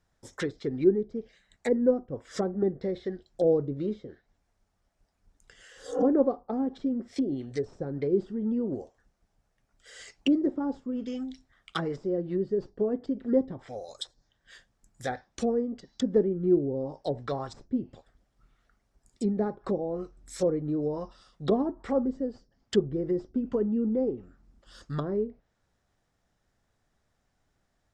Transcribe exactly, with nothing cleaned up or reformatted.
of Christian unity and not of fragmentation or division. One overarching theme this Sunday is renewal. In the first reading, Isaiah uses poetic metaphors that point to the renewal of God's people. In that call for renewal, God promises to give his people a new name. My